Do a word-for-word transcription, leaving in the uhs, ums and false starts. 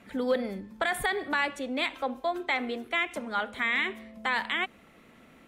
luônประสันบาจินเนะกำปงแต่มีการจำงอลท้าแต่อา